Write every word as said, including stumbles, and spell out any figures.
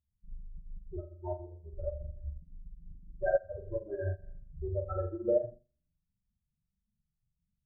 Ya, persona de la parecida